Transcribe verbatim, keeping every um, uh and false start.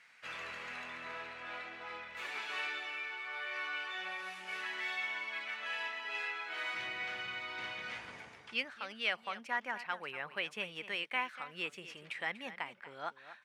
银行业皇家调查委员会建议对该行业进行全面改革，